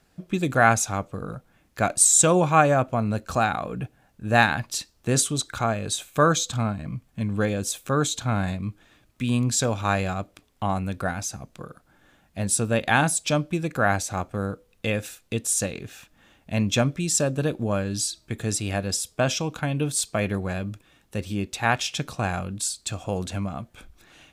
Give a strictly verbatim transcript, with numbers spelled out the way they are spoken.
Opie the Grasshopper got so high up on the cloud that this was Kaya's first time and Rhea's first time being so high up on the grasshopper. And so they asked Jumpy the Grasshopper if it's safe. And Jumpy said that it was because he had a special kind of spider web that he attached to clouds to hold him up.